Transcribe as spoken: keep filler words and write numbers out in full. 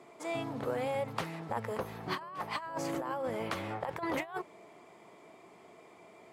bread like a hot house flower, like I'm drunk.